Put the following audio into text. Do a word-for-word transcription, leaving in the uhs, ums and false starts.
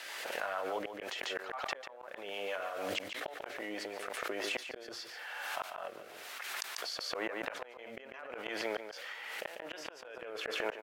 Uh, we'll get into your cocktail, any um, pulp if you're using from fruit juices. Um, so, so yeah, you definitely be in the habit of using things. And just as a demonstration,